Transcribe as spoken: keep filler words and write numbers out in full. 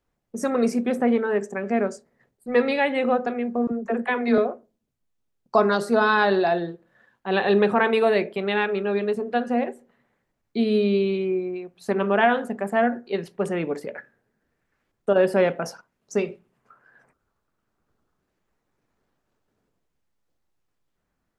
Ese municipio está lleno de extranjeros. Mi amiga llegó también por un intercambio, conoció al, al, al- al mejor amigo de quien era mi novio en ese entonces y se enamoraron, se casaron y después se divorciaron. Todo eso ya pasó. Sí.